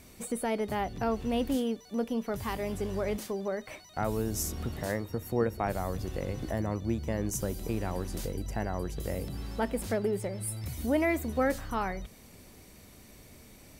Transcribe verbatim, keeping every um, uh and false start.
I decided that, oh, maybe looking for patterns in words will work. I was preparing for four to five hours a day, and on weekends, like eight hours a day, ten hours a day. Luck is for losers. Winners work hard.